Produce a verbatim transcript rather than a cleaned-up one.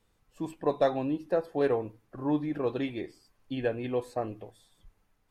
Sus protagonistas fueron Ruddy Rodríguez y Danilo Santos.